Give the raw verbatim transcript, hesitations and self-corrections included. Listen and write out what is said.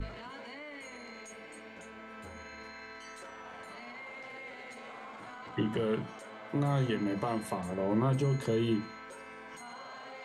一个，那也没办法咯，那就可以